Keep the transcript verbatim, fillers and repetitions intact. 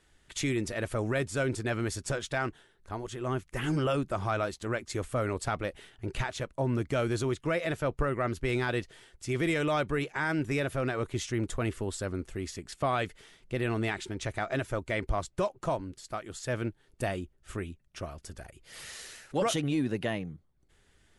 Tune into N F L Red Zone to never miss a touchdown. Can't watch it live? Download the highlights direct to your phone or tablet and catch up on the go. There's always great N F L programmes being added to your video library, and the N F L Network is streamed twenty-four seven, three sixty-five. Get in on the action and check out N F L Game Pass dot com to start your seven-day free trial today. Watching Ru- you, the game.